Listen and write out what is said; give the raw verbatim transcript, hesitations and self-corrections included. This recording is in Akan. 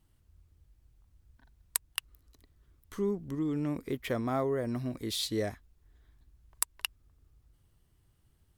Pool blue no atwa Mawura no ho ahyia.